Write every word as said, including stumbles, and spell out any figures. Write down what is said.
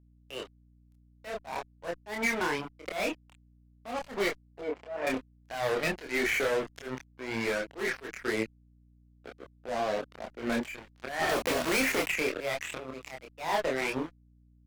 eight. So, Bob, what's on your mind today? Well, we've, we've done our interview show since the uh, grief retreat. Well, not to mention that. The grief retreat, we actually we had a gathering